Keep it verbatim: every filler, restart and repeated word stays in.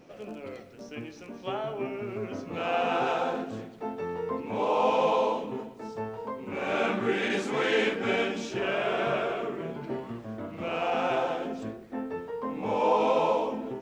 The nerve to send you some flowers, magic moments, memories we've been sharing.